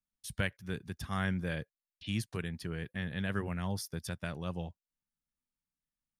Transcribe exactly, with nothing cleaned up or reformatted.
respect the the time that he's put into it, and, and everyone else that's at that level.